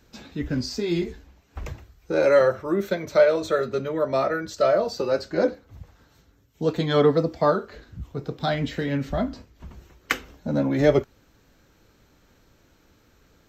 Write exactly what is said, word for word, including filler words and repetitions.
You can see that our roofing tiles are the newer modern style, so that's good. Looking out over the park with the pine tree in front. And then we have a